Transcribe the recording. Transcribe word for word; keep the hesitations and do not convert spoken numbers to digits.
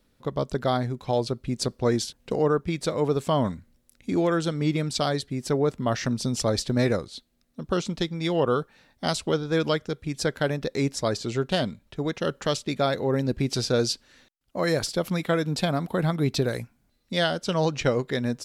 about the guy who calls a pizza place to order pizza over the phone. He orders a medium-sized pizza with mushrooms and sliced tomatoes. The person taking the order asks whether they would like the pizza cut into eight slices or ten, to which our trusty guy ordering the pizza says, "Oh yes, definitely cut it in ten. I'm quite hungry today." Yeah, it's an old joke, and it's